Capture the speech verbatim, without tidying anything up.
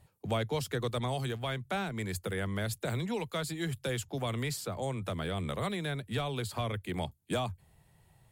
Vai koskeeko tämä ohje vain pääministeriämme? Ja sitten hän julkaisi yhteiskuvan, missä on tämä Janne Raninen, Hjallis Harkimo ja